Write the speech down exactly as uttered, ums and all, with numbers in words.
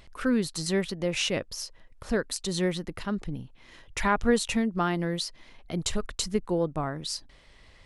Crews deserted their ships, clerks deserted the company, trappers turned miners and took to the gold bars.